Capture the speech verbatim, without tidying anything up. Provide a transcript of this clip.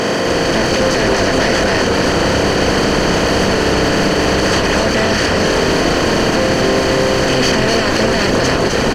ที่ใช้เวลาตั้งนานกว่าเรา